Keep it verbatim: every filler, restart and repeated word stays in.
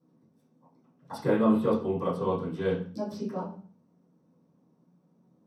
S kterým bych chtěl spolupracovat, takže... Například?